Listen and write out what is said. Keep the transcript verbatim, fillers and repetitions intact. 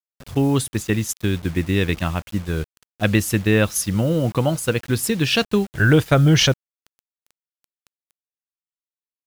trop spécialiste de B D avec un rapide abécédaire. Simon, on commence avec le C de château. Le fameux château.